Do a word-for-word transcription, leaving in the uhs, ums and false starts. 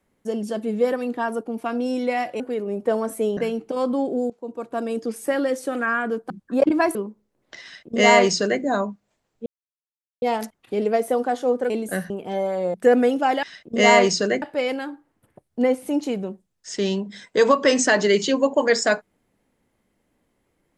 eles já viveram em casa com família, tranquilo. Então, assim, tem todo o comportamento selecionado, tá? E ele vai... E é, aí, isso é legal. É, ele vai ser um cachorro tranquilo. Ele, assim, é, também vale a, é, isso é legal. a pena nesse sentido. Sim. Eu vou pensar direitinho, vou conversar